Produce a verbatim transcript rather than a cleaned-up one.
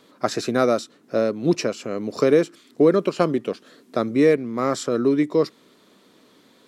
asesinadas eh, muchas eh, mujeres, o en otros ámbitos también más eh, lúdicos,